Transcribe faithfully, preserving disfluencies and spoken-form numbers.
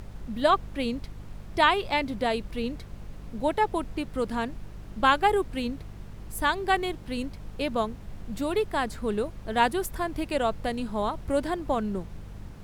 Block print, tie and dye print, gotapatti প্রধান, Bagru print, Sanganer print এবং জরি কাজ হল রাজস্থান থেকে রপ্তানি হওয়া প্রধান পণ্য।